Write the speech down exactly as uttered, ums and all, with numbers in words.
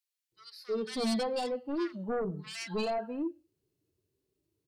तो सुंदर यानी कि गुण, गुलाबी